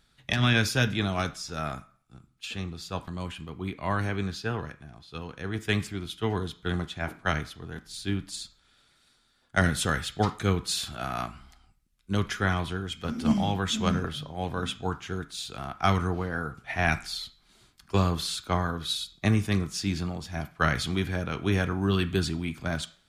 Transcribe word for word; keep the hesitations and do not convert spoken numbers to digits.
And like I said, you know, it's uh, shameless self-promotion, but we are having a sale right now. So everything through the store is pretty much half price, whether it's suits, or sorry, sport coats, uh, no trousers, but uh, all of our sweaters, all of our sport shirts, uh, outerwear, hats, gloves, scarves, anything that's seasonal is half price. And we've had a we had a really busy week last